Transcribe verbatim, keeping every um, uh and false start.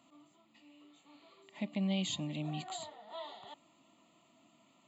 хэппи нейшн ремикс